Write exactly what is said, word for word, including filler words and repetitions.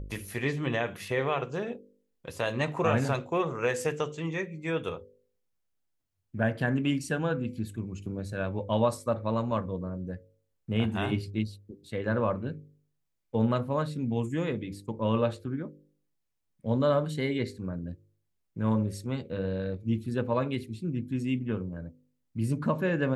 Difriz mi ne bir şey vardı. Mesela ne kurarsan Aynen. kur reset atınca gidiyordu. Ben kendi bilgisayarıma da difriz kurmuştum mesela. Bu Avaslar falan vardı o dönemde. Neydi? Aha. Değişik değişik şeyler vardı. Onlar falan şimdi bozuyor ya bilgisayarı. Çok ağırlaştırıyor. Ondan abi şeye geçtim ben de. Ne onun ismi? Ee, difrize falan geçmişim. Difrizi iyi biliyorum yani. Bizim kafede de